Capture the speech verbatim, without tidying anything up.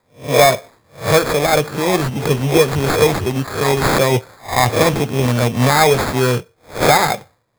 that hurts a lot of creators because you get into a space where you create so authentically and like now it's your job.